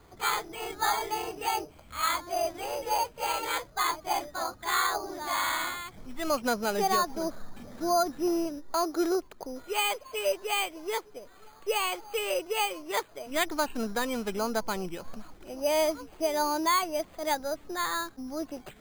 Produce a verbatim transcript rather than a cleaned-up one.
Casi Bolivien, a wy wyjdziecie na spacer po kałużach. Gdzie można znaleźć wiosnę? W Łodzi ogródku. Pierwszy dzień wiosny. Pierwszy dzień wiosny. Jak waszym zdaniem wygląda pani wiosna? Jest zielona, jest radosna, budzi